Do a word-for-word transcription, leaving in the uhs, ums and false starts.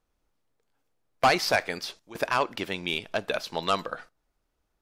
by seconds without giving me a decimal number.